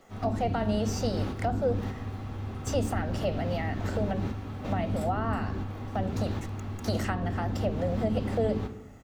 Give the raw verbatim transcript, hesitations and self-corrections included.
โอเคตอนนี้ฉีดก็คือฉีดสามเข็มอันเนี้ยคือมันหมายถึงว่ามันกี่กี่ครั้งนะคะเข็มนึงคือคือ